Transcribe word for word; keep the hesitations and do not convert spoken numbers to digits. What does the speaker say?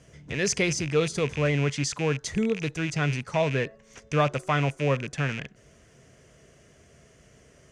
In this case, he goes to a play in which he scored two of the three times he called it throughout the final four of the tournament.